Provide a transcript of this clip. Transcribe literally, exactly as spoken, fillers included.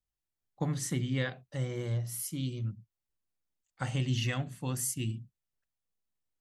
Como seria, é, se a religião fosse